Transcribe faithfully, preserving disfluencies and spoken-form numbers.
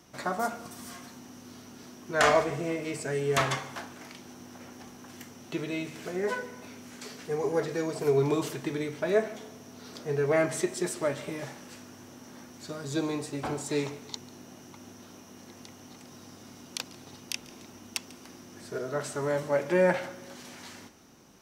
cover. Now over here is a um, D V D player, and what we want to do is going to remove the D V D player, and the RAM sits just right here. So I zoom in so you can see. So that's the RAM right there.